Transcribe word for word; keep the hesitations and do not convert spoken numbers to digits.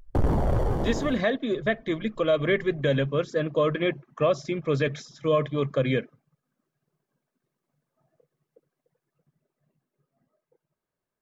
This will help you effectively collaborate with developers and coordinate cross-team projects throughout your career.